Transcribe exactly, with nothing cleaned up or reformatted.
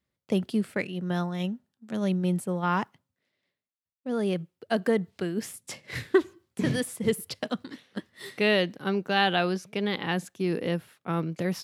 Thank you for emailing. Really means a lot. Really a, a good boost to the system. Good. I'm glad. I was going to ask you if um, there's